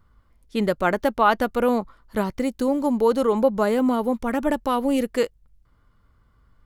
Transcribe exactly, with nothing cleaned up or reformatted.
இந்த படத்த பாத்தப்புறம் ராத்திரி தூங்கும்போது ரொம்ப பயமாவும் படபடப்பாவும் இருக்கு.